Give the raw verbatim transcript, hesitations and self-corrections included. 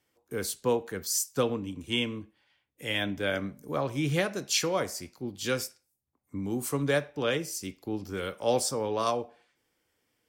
uh, spoke of stoning him. And, um, well, he had a choice. He could just move from that place. He could uh, also allow